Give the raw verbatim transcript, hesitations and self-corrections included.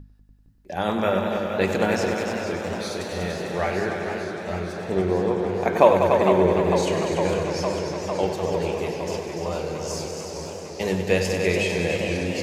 I'm uh, Nathan Isaac, and writer on Penny Royal. I call it Penny Royal History because ultimately it was an investigation that used